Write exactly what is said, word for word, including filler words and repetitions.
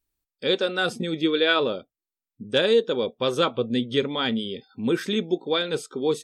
Это нас не удивляло. До этого по Западной Германии мы шли буквально сквозь